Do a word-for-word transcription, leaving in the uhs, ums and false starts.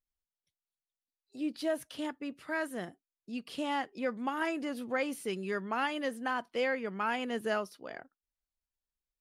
you just can't be present. You can't, your mind is racing. Your mind is not there. Your mind is elsewhere.